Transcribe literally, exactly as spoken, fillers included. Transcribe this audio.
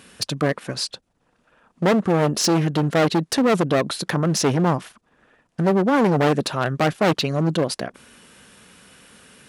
to breakfast. Montmorency had invited two other dogs to come and see him off, and they were whiling away the time by fighting on the doorstep.